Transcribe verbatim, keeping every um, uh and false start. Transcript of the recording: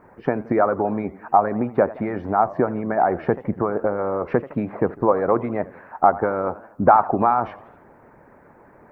utečenci alebo my, ale my ťa tiež znásilníme aj všetky tvoje, všetkých v tvojej rodine, ak dáku máš.